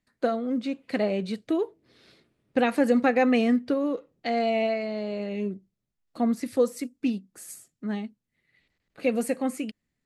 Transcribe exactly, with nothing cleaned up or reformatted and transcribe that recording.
Cartão de crédito para fazer um pagamento é, como se fosse Pix, né? Porque você conseguia